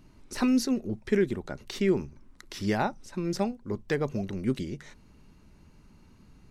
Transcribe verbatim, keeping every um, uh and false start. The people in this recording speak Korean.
삼 승 오 패를 기록한 키움, 기아, 삼성, 롯데가 공동 육 위,